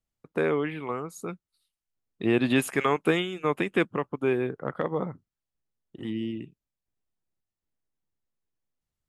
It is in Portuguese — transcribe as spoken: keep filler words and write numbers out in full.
Até hoje lança. E ele disse que não tem, não tem tempo pra poder acabar. E